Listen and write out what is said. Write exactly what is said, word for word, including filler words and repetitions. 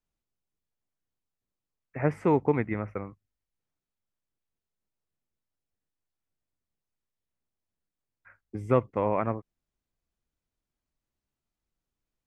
تحسه كوميدي مثلا. بالظبط اه انا.